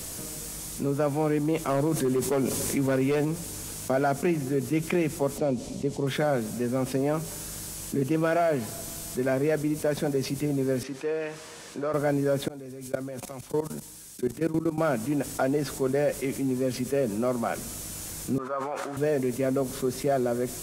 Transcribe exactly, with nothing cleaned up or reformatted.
Nous avons remis en route l'école ivoirienne par la prise de décrets portant décrochage des enseignants, le démarrage de la réhabilitation des cités universitaires, l'organisation des examens sans fraude, le déroulement d'une année scolaire et universitaire normale. Nous avons ouvert le dialogue social avec